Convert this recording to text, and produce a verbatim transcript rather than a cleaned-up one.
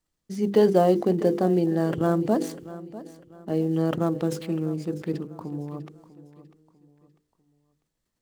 Si te has dado cuenta también las rampas, hay unas rampas que uno dice, pero como